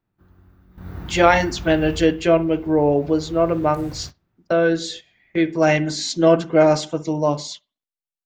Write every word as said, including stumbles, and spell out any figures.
Giants manager John McGraw was not amongst those who blamed Snodgrass for the loss.